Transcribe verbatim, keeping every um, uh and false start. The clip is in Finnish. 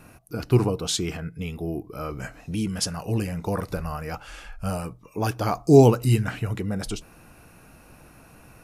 turvautua siihen niin kuin, äh, viimeisenä olien kortenaan ja äh, laittaa all in johonkin menestys